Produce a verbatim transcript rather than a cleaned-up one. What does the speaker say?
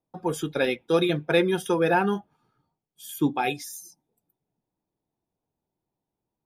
por su trayectoria en Premio Soberano, su país.